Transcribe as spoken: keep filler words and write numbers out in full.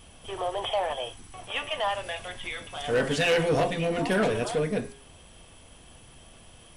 You momentarily. You can add a member to your plan. A representative will help you momentarily. That's really good.